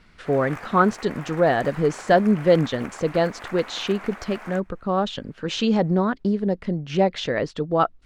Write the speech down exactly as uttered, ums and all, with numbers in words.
for in constant dread of his sudden vengeance, against which she could take no precaution, for she had not even a conjecture as to what